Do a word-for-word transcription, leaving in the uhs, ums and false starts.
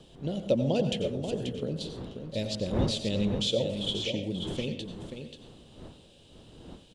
Not the mud turtle, Fairy Prince, asked Alice, fanning herself so she wouldn't faint.